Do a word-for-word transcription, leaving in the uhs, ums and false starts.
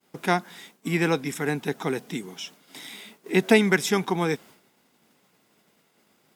y de los diferentes colectivos. Esta inversión, como decía,